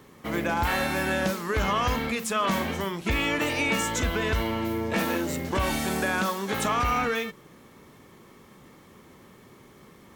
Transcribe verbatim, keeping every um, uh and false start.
Every dive and every honky-tonk from here to East Tibet, and his broken down guitaring.